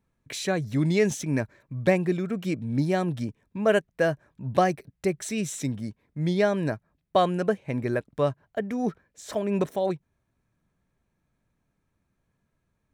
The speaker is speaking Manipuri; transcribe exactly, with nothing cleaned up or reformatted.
ꯔꯤꯛꯁꯥ ꯌꯨꯅꯤꯌꯟꯁꯤꯡꯅ ꯕꯦꯡꯒꯂꯨꯔꯨꯒꯤ ꯃꯤꯌꯥꯝꯒꯤ ꯃꯔꯛꯇ ꯕꯥꯏꯛ ꯇꯦꯛꯁꯤꯁꯤꯡꯒꯤ ꯃꯤꯌꯥꯝꯅ ꯄꯥꯝꯅꯕ ꯍꯦꯟꯒꯠꯂꯛꯄ ꯑꯗꯨ ꯁꯥꯎꯅꯤꯡꯕ ꯐꯥꯎꯏ ꯫